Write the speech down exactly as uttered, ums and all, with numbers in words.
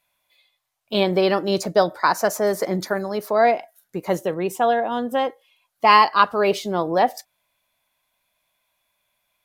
and they don't need to build processes internally for it because the reseller owns it, that operational lift